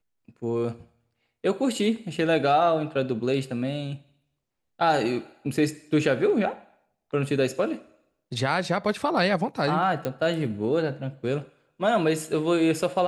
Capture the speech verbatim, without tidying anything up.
Pô, eu curti, achei legal, entrou a dublês também. Ah, eu não sei se tu já viu já? Pra não te dar spoiler? Já, já pode falar, é à vontade. Ah, então tá de boa, tá tranquilo. Mano, mas eu vou eu só falar